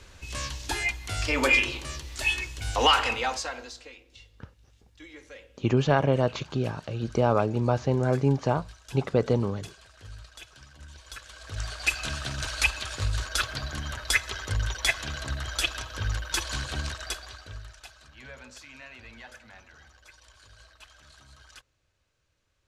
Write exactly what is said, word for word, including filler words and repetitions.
K-Wiki. A lock in the outside of this cage. Do your thing. Diru sarrera txikia egitea baldin bazen baldintza, nik bete nuen.